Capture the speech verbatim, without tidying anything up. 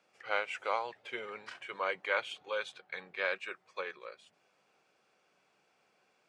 Pascal tune to my guest list and gadget playlist.